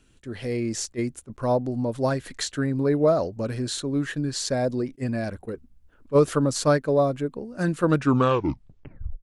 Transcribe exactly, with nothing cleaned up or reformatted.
Doctor Hayes states the problem of life extremely well, but his solution is sadly inadequate, both from a psychological and from a dramatic